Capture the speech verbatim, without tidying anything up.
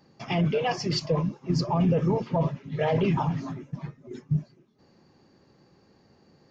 Antenna system is on the roof of Brady House.